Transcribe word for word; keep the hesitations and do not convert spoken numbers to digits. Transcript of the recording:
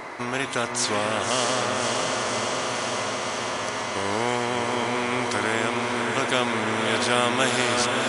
Amrita Swaha Om Triambakam Yajamahe